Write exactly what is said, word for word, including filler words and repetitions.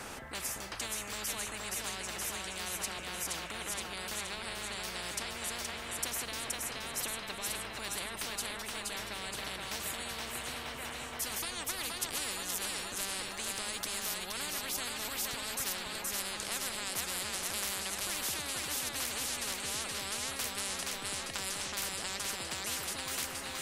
That's going to most likely be the cause of it sliding out of top of the boot right here. So go ahead and uh, tighten these up, test it out, test it out, start up the bike, put the air filter, everything back on, and hopefully it will work. So the final verdict is that the bike is one hundred percent more responsive than it ever has been, and I'm pretty sure that this has been an issue a lot longer than I've had actual leak for.